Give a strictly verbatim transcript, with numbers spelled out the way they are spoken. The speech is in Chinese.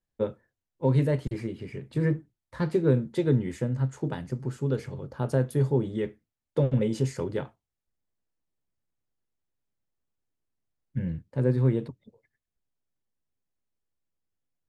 我可以再提示一提示，就是她这个这个女生，她出版这部书的时候，她在最后一页动了一些手脚。嗯，她在最后一页动。